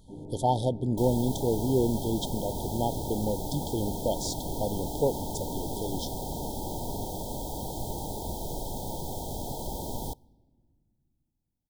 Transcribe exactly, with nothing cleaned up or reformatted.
If I had been going into a real engagement, I could not have been more deeply impressed by the importance of the occasion.